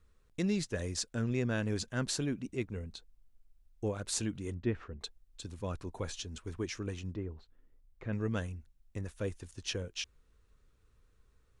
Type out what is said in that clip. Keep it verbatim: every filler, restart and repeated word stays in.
In these days, only a man who is absolutely ignorant or absolutely indifferent to the vital questions with which religion deals can remain in the faith of the Church.